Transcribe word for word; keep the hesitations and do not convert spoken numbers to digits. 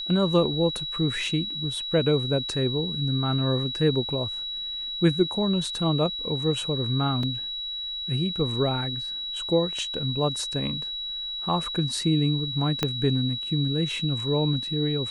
Another waterproof sheet was spread over that table in the manner of a tablecloth, with the corners turned up over a sort of mound, a heap of rags, scorched and blood-stained, half concealing what might have been an accumulation of raw material